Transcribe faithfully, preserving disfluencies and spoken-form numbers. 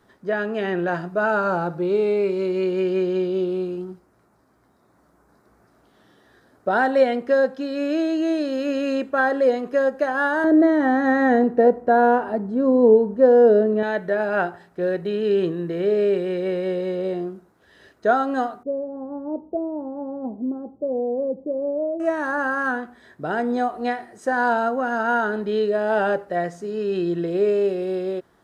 janganlah babing. Paling ke kiri, paling ke kanan, tetap juga ngada ke dinding. Congok ke atas, mata cerah, banyak ngak sawang di atas siling.